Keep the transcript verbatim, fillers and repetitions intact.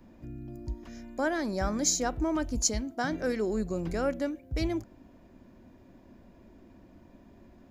Baran yanlış yapmamak için ben öyle uygun gördüm. Benim